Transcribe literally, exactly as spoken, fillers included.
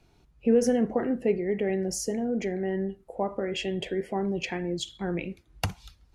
He was an important figure during the Sino-German cooperation to reform the Chinese army.